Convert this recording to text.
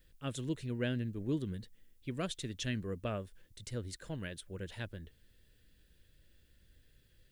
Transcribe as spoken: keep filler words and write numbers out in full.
After looking around in bewilderment, he rushed to the chamber above to tell his comrades what had happened.